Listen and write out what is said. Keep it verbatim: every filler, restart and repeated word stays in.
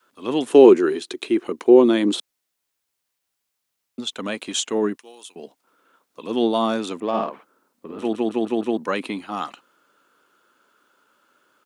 the little forgeries to keep her poor name, to make his story plausible, the little lies of love, the little, little, little, little breaking heart.